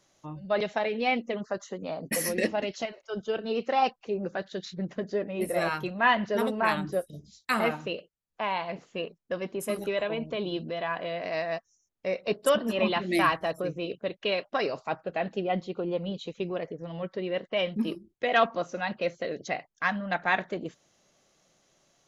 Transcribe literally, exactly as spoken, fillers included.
Non voglio fare niente, non faccio niente. Voglio fare cento giorni di trekking, faccio cento giorni di trekking. Esatto, Mangio, no non mangio. vacanze. Eh Ah, sì, eh sì, dove ti sono senti veramente d'accordo. libera eh, e, e Senza torni rilassata compromessi. così, perché poi ho fatto tanti viaggi con gli amici, figurati, sono molto divertenti, però possono anche essere, cioè, hanno una parte di